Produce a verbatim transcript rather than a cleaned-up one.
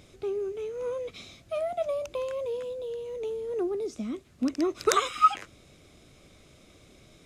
What is that? What? No.